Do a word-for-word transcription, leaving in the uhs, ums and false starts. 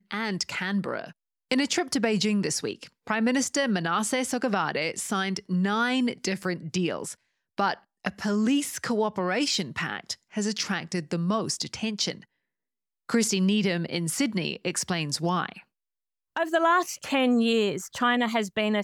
and Canberra. In a trip to Beijing this week, Prime Minister Manasseh Sogavare signed nine different deals, but a police cooperation pact has attracted the most attention. Christy Needham in Sydney explains why. Over the last ten years, China has been a